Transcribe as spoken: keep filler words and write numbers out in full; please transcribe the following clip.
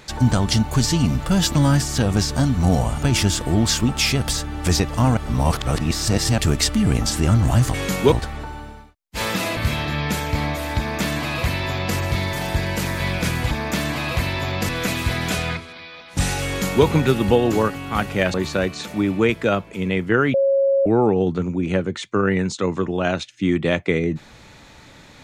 indulgent cuisine, personalized service and more. Spacious all-suite ships. Visit R M dot I C to experience the unrivaled. Whoop. Welcome to the Bulwark Podcast. Sites. We wake up in a very world than we have experienced over the last few decades.